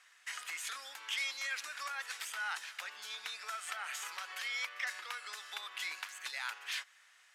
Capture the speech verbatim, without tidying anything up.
Здесь руки нежно гладят пса, подними глаза, смотри, какой глубокий взгляд.